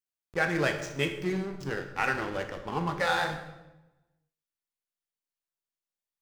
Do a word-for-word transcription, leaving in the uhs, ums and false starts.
Got any like snake dudes or I don't know, like a llama guy?